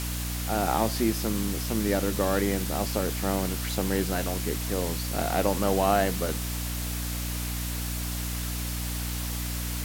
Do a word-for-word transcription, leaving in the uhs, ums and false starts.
uh, I'll see some some of the other Guardians. I'll start throwing, and for some reason I don't get kills. I, I don't know why, but